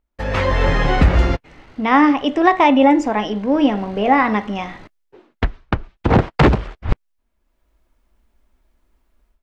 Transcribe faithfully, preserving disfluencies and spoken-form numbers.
Nah, itulah keadilan seorang ibu yang membela anaknya.